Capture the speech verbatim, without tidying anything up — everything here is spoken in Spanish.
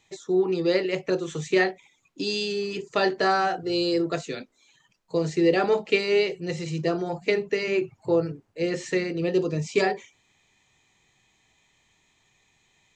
su nivel estratosocial y falta de educación. Consideramos que necesitamos gente con ese nivel de potencial